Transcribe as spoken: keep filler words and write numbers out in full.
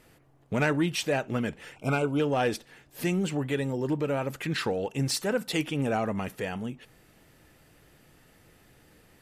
When I reached that limit and I realized things were getting a little bit out of control, instead of taking it out on my family,